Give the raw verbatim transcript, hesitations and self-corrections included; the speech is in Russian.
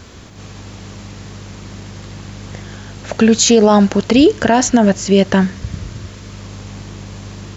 включи лампу три красного цвета